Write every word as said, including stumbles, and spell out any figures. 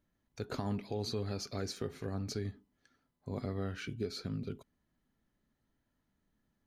The Count also has eyes for Francie; however, she gives him the